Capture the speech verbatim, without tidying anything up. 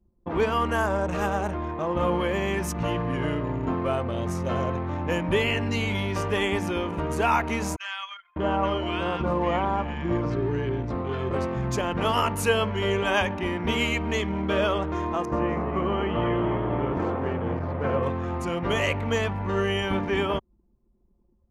Will not hide, I'll always keep you by my side. And in these days of darkest hour, hour I know I feel his blows. Shine on to me like an evening bell. I'll sing for you the sweetest spell to make me free and feel